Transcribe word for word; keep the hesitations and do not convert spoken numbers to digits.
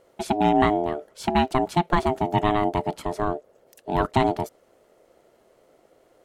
십일만 명, 십일 점 칠 퍼센트 늘어난다고 쳐서 역전이 됐습니다.